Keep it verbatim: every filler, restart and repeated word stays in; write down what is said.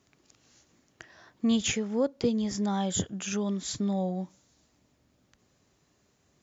ничего ты не знаешь джон сноу